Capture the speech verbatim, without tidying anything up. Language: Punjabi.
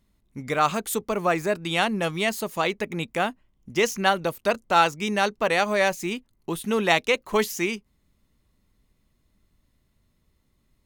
ਗ੍ਰਾਹਕ ਸੁਪਰਵਾਈਜ਼ਰ ਦੀਆਂ ਨਵੀਆਂ ਸਫ਼ਾਈ ਤਕਨੀਕਾਂ ਜਿਸ ਨਾਲ ਦਫ਼ਤਰ ਤਾਜ਼ਗੀ ਨਾਲ ਭਰਿਆ ਹੋਇਆ ਸੀ, ਉਸ ਨੂੰ ਲੈ ਕੇ ਖੁਸ਼ ਸੀ।